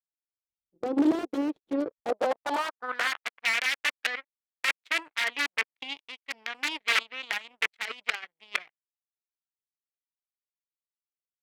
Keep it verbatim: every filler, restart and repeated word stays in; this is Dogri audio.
बंगलादेश च अगरतला कोला अठारां तक्कर पच्छम आह्ली बक्खी इक नमीं रेलवे लाइन बछाई जा'रदी ऐ।